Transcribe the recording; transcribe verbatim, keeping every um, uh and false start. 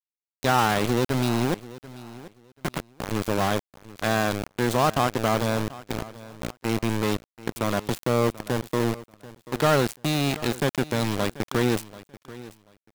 guy. He lived in me. He was alive, and there's a lot of talk about him. Maybe make its own episode potentially. Regardless, he is said to have been like the greatest